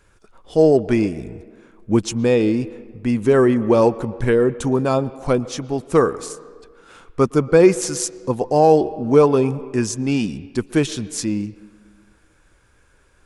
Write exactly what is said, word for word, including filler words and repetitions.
whole being, which may be very well compared to an unquenchable thirst. But the basis of all willing is need, deficiency,